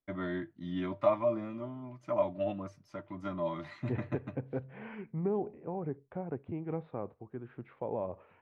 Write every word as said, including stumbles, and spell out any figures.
Weber, e eu tava lendo, sei lá, algum romance do século dezenove. Não, olha, cara, que engraçado, porque deixa eu te falar.